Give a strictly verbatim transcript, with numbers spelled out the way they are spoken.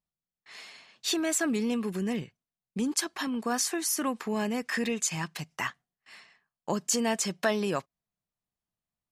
힘에서 밀린 부분을 민첩함과 술수로 보완해 그를 제압했다. 어찌나 재빨리 옆